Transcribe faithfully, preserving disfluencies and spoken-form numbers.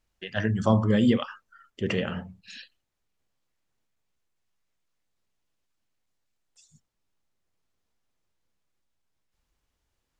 但是女方不愿意嘛，就这样。